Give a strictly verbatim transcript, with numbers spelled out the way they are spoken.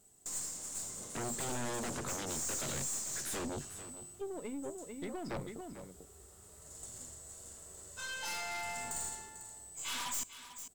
ルーピーの映画とか見に行ったからね、普通に。映画の映画の映画の